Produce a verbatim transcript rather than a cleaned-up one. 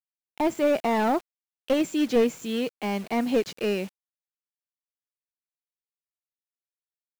S A L, A C J C, and M H A.